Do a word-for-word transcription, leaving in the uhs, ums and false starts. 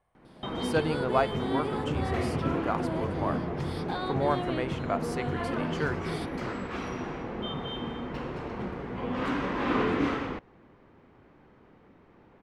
Studying the life and work of Jesus in the Gospel of Mark. For more information about Sacred City Church,